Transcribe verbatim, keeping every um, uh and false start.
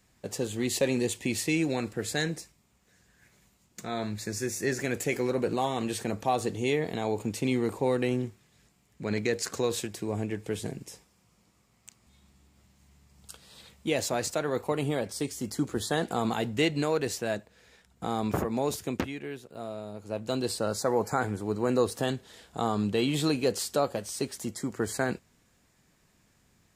that says resetting this P C one percent. Um, since this is going to take a little bit long, I'm just going to pause it here, and I will continue recording when it gets closer to one hundred percent. Yeah, so I started recording here at sixty-two percent. Um, I did notice that um, for most computers, because uh, I've done this uh, several times with Windows ten, um, they usually get stuck at sixty-two percent.